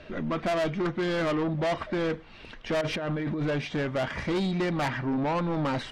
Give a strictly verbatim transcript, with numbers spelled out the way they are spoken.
با توجه به حالا اون باخت چهارشنبه گذشته و خیلی محرومان و